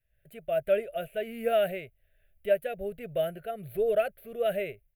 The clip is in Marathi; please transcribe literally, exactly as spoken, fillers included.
ची पातळी असह्य आहे. त्याच्या भोवती बांधकाम जोरात सुरू आहे.